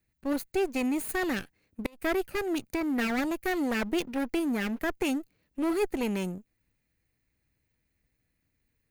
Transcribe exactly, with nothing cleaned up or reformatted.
ᱯᱩᱥᱴᱤ ᱡᱤᱱᱤᱥ ᱥᱟᱞᱟᱜ ᱵᱮᱠᱟᱨᱤ ᱠᱷᱚᱱ ᱢᱤᱫᱴᱟᱝ ᱱᱟᱣᱟ ᱞᱮᱠᱟᱱ ᱞᱟᱹᱵᱤᱫ ᱨᱩᱴᱤ ᱧᱟᱢ ᱠᱟᱛᱮᱧ ᱢᱩᱦᱤᱛ ᱞᱤᱱᱟᱹᱧ ᱾